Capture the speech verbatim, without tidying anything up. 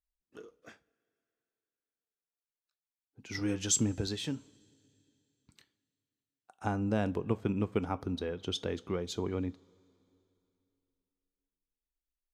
Just readjust my position. And then, but nothing, nothing happens here, it just stays grey. So what you need